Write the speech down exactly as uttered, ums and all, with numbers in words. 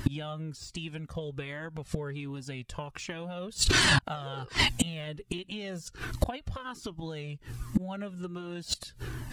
young Stephen Colbert before he was a talk show host. Uh, and it is quite possibly one of the most